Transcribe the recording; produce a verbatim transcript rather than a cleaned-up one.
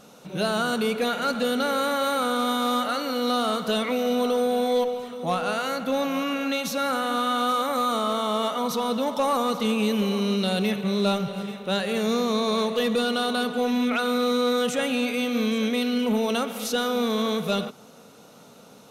ذلك أدنى ألا تعولوا وآتوا النساء صدقاتهن نحلة فإن طبن لكم عن شيء منه نفسا فكلوا